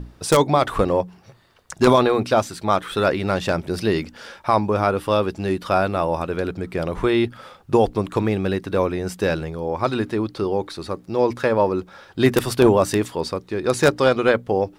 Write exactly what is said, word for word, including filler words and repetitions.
såg matchen och det var nog en klassisk match så där innan Champions League. Hamburg hade för övrigt ny tränare och hade väldigt mycket energi. Dortmund kom in med lite dålig inställning och hade lite otur också. Så att noll tre var väl lite för stora siffror. Så att jag, jag sätter ändå det på